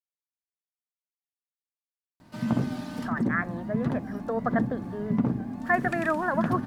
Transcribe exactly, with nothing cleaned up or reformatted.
ก่อนหน้านี้ก็ยังเห็นทำตัวปกติดีใครจะไปรู้แหละว่าเขา